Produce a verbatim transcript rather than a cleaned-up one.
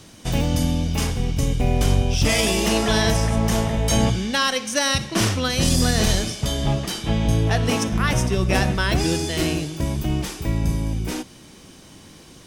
Shameless, not exactly blameless. At least I still got my good name.